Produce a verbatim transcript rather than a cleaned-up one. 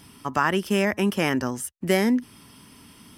body care and candles. Then